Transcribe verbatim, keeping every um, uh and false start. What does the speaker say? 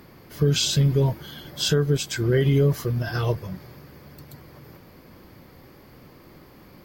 First single, "Service to Radio" from the album.